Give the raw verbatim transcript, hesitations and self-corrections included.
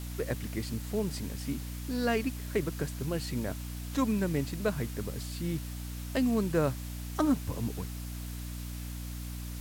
application form-sing asi lairik haiba customer-singna chumna mention ba haitaba asi aingonda angakpa ama oi.